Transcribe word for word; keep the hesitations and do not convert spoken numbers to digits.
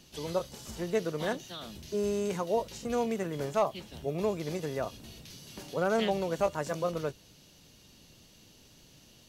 조금 더 길게 누르면 이 하고 신호음이 들리면서 목록 이름이 들려. 원하는 목록에서 다시 한번 눌러.